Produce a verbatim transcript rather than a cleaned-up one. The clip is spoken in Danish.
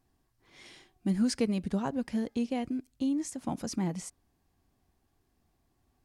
Men husk, at en epiduralblokade ikke er den eneste form for smerte.